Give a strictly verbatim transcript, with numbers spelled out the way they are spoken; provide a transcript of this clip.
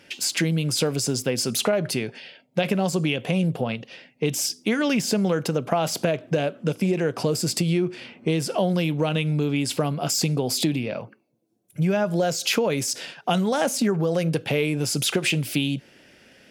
streaming services they subscribe to. That can also be a pain point. It's eerily similar to the prospect that the theater closest to you is only running movies from a single studio. You have less choice unless you're willing to pay the subscription fee